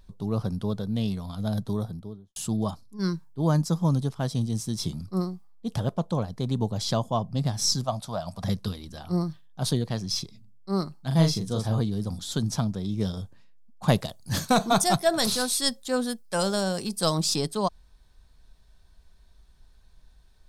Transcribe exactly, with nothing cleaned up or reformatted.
读了很多的内容啊，当然读了很多的书啊，嗯，读完之后呢，就发现一件事情，嗯，你打开巴肚来，对，你没给它消化，没给它释放出来，不太对，你知道吗？嗯，啊，所以就开始写，嗯，那开始写之后才会有一种顺畅的一个快感。你这根本就是就是得了一种写作